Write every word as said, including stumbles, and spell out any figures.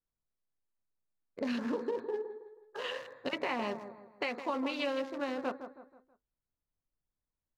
เอ้ยแต่แต่คนไม่เยอะใช่ไหมแบบ